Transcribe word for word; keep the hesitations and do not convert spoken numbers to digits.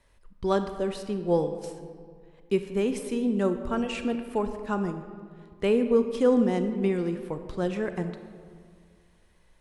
Bloodthirsty wolves. If they see no punishment forthcoming, they will kill men merely for pleasure and